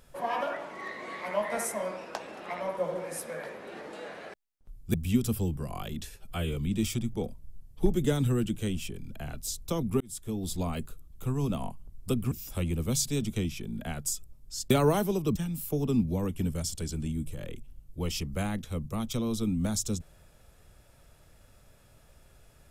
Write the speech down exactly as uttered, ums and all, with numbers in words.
Father, and of the Son, and of the Holy Spirit. The beautiful bride, Ayomide Shodipo, who began her education at top-grade schools like Corona, the her university education at the arrival of the Stanford and Warwick universities in the U K, where she bagged her bachelor's and master's.